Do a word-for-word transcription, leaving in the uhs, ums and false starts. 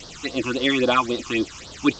and for the area that I went to, would